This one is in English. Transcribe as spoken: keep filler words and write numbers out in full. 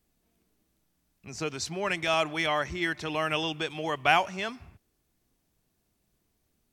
And so this morning, God, we are here to learn a little bit more about him.